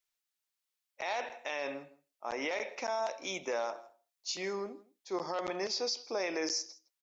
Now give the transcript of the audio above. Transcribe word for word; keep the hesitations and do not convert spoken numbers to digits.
Add an Ayaka Ida tune to Harmonisa's playlist.